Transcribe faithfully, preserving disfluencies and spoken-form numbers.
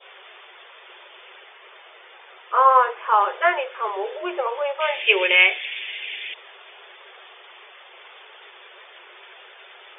哦，炒，那你炒蘑菇为什么会放酒嘞？